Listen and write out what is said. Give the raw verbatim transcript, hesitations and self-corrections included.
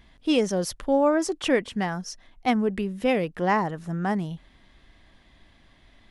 He is as poor as a church mouse, and would be very glad of the money."